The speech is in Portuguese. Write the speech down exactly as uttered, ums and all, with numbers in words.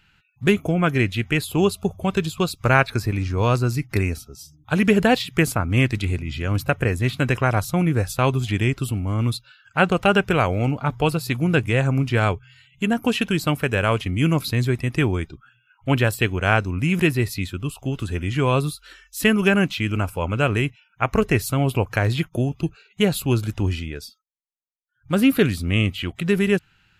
bem como agredir pessoas por conta de suas práticas religiosas e crenças. A liberdade de pensamento e de religião está presente na Declaração Universal dos Direitos Humanos, adotada pela ONU após a Segunda Guerra Mundial, e na Constituição Federal de mil novecentos e oitenta e oito, onde é assegurado o livre exercício dos cultos religiosos, sendo garantido na forma da lei a proteção aos locais de culto e às suas liturgias. Mas, infelizmente, o que deveria